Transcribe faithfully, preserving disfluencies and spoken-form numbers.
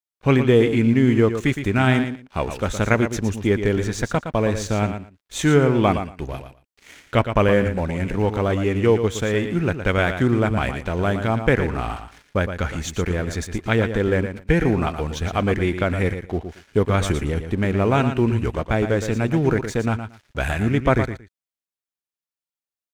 Holiday in New York viisikymmentäyhdeksän hauskassa ravitsemustieteellisessä kappaleessaan Syö lanttua. Kappaleen monien ruokalajien joukossa ei yllättävää kyllä mainita lainkaan perunaa, vaikka historiallisesti ajatellen peruna on se Amerikan herkku, joka syrjäytti meillä lantun jokapäiväisenä juureksena vähän yli pari